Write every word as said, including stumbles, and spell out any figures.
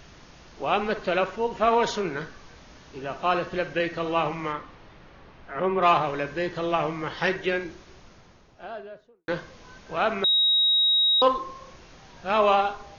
وأما التلفظ فهو سنة، إذا قالت لبيك اللهم عمرة أو لبيك اللهم حجا هذا سنة. وأما فهو